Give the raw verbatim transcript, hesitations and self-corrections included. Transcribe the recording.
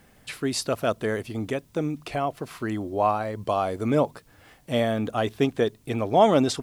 Free stuff out there. If you can get the cow for free, why buy the milk? And I think that in the long run, this will